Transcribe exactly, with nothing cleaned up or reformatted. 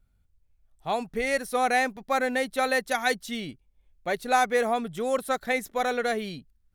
हम फेरसँ रैंप पर नहि चलय चाहैत छी। पछिला बेर हम जोरसँ खसि पड़ल रही।